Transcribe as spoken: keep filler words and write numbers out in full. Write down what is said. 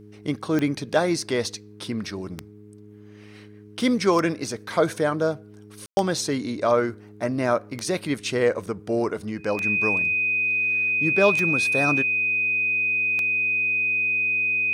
including today's guest, Kim Jordan. Kim Jordan is a co-founder, former C E O, and now executive chair of the board of New Belgium Brewing. New Belgium was founded